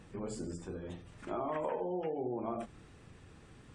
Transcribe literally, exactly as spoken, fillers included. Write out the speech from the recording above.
What's this today? No, not.